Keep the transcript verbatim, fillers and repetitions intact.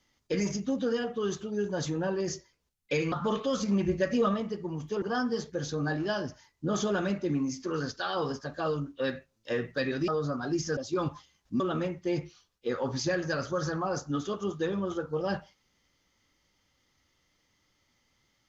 El Instituto de Altos Estudios Nacionales eh, aportó significativamente, como usted, grandes personalidades, no solamente ministros de Estado, destacados eh, eh, periodistas, analistas de la nación, no solamente eh, oficiales de las Fuerzas Armadas. Nosotros debemos recordar